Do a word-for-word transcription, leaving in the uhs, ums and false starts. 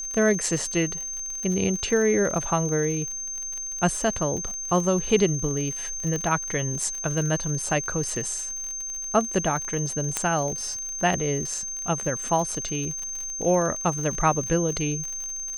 there existed, in the interior of Hungary, a settled, although hidden belief in the doctrines of the metempsychosis, of the doctrines themselves, that is, of their falsity, or of their probability,